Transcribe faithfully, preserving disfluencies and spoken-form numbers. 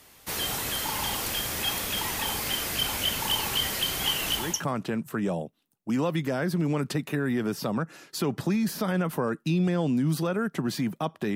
Great content for y'all. We love you guys and we want to take care of you this summer. So please sign up for our email newsletter to receive updates